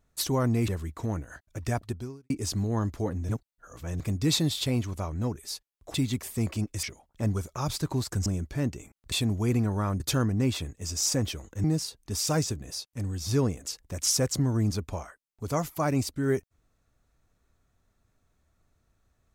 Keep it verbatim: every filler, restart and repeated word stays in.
To our nation every corner, adaptability is more important than ever, and conditions change without notice. Strategic thinking is essential, and with obstacles constantly impending, waiting around determination is essential. And this, decisiveness, and resilience that sets Marines apart. With our fighting spirit,